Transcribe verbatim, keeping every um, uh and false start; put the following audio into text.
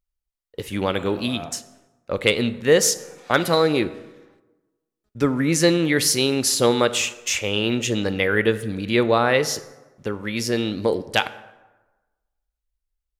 if you want to go eat. Okay, and this, I'm telling you, the reason you're seeing so much change in the narrative media-wise, the reason...